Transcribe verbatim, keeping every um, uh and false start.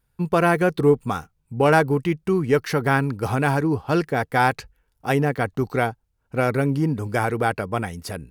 परम्परागत रूपमा, बडागुटिट्टू यक्षगान गहनाहरू हल्का काठ, ऐनाका टुक्रा र रङ्गीन ढुङ्गाहरूबाट बनाइन्छन्।